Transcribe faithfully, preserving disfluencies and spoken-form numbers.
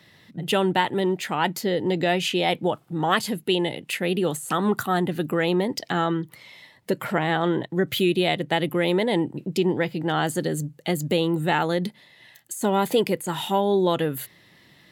John Batman tried to negotiate what might have been a treaty or some kind of agreement. Um, the Crown repudiated that agreement and didn't recognise it as, as being valid. So I think it's a whole lot of